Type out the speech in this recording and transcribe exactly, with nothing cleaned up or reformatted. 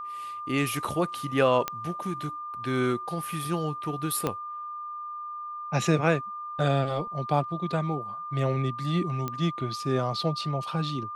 Et je crois qu'il y a beaucoup de, de confusion autour de ça. Ah, c'est vrai, euh, on parle beaucoup d'amour, mais on oublie, on oublie que c'est un sentiment fragile.